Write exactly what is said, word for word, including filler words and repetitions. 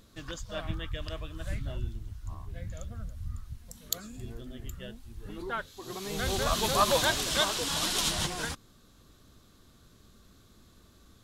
Just starting में camera पकड़ना signal ले लूंगा। हां राइट आओ थोड़ा सा करने की क्या चीज है स्टार्ट पकड़ना भागो भागो